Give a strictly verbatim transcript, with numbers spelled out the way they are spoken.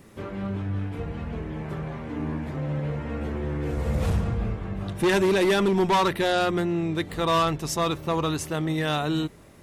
في هذه الأيام المباركة من ذكرى انتصار الثورة الإسلامية